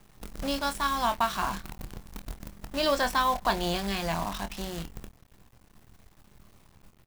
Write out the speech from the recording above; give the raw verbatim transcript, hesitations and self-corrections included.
นี่ก็เศร้าแล้วปะคะไม่รู้จะเศร้ากว่านี้ยังไงแล้วอะค่ะพี่